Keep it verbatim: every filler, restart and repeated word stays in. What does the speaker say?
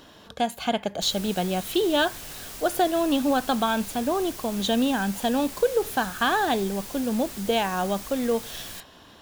بودكاست حركة الشبيبة اليافية. وصالوني هو طبعا صالونكم جميعا، صالون كله فعال وكله مبدع وكله